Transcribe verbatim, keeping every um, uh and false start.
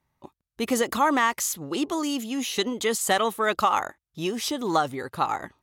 Because at CarMax, we believe you shouldn't just settle for a car. You should love your car.